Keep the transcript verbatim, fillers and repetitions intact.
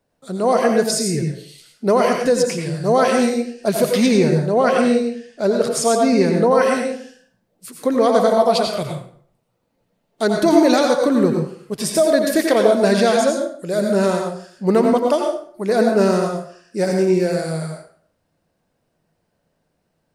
النواحي النفسية، نواحي التزكية، نواحي الفقهية، نواحي الاقتصادية، نواحي كل هذا في أربعة عشر قرن. أن تهمل هذا كله وتستورد فكرة لأنها جاهزة ولأنها منمقة ولأنها يعني